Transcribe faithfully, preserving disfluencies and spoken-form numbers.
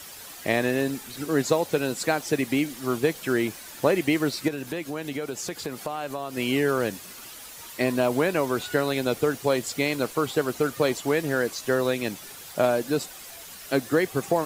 And it resulted in a Scott City Beaver victory. Lady Beavers get a big win to go to six and five on the year and and uh, win over Sterling in the third place game, their first ever third place win here at Sterling, and uh, just a great performance.